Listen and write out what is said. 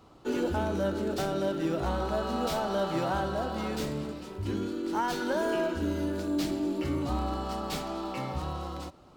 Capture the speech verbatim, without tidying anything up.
I love you, I love you, I love you, I love you, I love you, I love you.